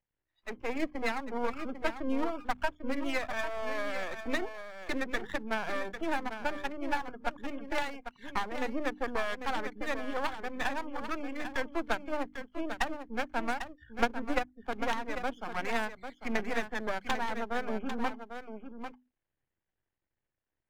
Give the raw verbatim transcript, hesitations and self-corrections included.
مكيفني عنده خمسطاش مليون نقص مني ثمن كلمة الخدمة فيها نقدر خليني نعمل التقديم بتاعي على مدينة القلعة الكبيرة اللي هي واحدة من أهم مدن مدينة الفوطة فيها ستين ألف نسمة مركزية اقتصادية عالية برشا معناها في مدينة القلعة نظرا لوجود المرض